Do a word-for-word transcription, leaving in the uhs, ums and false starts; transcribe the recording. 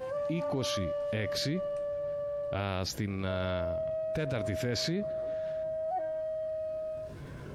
είκοσι έξι. Α, στην α, τέταρτη θέση